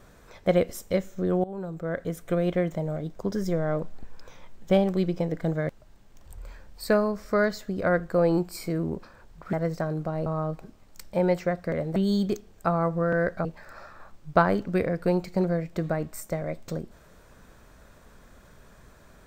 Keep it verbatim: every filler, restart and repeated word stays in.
that is, if row number is greater than or equal to zero, then we begin the conversion. So first we are going to, that is done by uh, image record, and read our uh, byte. We are going to convert it to bytes directly.